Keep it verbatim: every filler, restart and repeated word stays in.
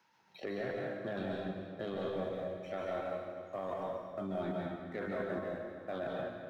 Lleir melyn aelodau siarad ffordd ymlaen gefnogol Helen.